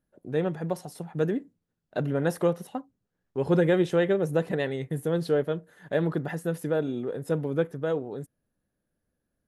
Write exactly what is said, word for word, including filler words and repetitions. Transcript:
دايما بحب اصحى الصبح بدري قبل ما الناس كلها تصحى، واخدها جري شويه كده. بس ده كان يعني زمان شويه، فاهم؟ ايام ما كنت بحس نفسي بقى الانسان برودكتيف بقى،